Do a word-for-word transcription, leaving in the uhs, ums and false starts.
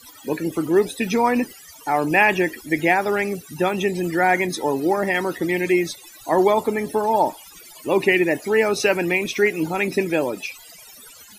Looking for groups to join? Our Magic, the Gathering, Dungeons and Dragons, or Warhammer communities are welcoming for all. Located at three oh seven Main Street in Huntington Village.